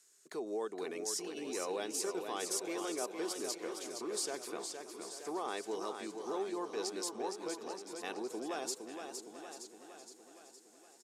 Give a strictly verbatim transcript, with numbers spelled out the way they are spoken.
Award-winning C E O and certified scaling up business coach Bruce Eckfeldt. Thrive will help you grow your business more quickly and with less.